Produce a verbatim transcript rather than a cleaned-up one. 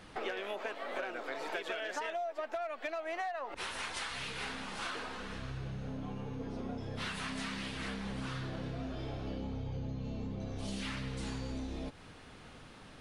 Y a mi mujer. Bueno, felicitaciones. ¡Saludos para todos los que no vinieron!